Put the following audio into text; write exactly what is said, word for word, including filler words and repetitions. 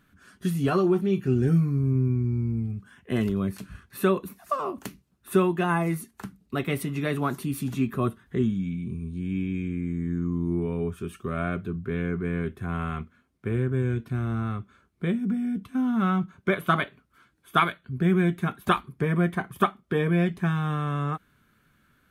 Just yell it with me, gloom. Anyways, so, oh, so guys, like I said, you guys want T C G codes. Hey, you subscribe to Bear Bear Time. Bear Bear Time. Bear Bear Time. Bear, stop it. Stop it. Bear Bear Time. Stop. Bear Bear Time. Stop. Bear Bear Time.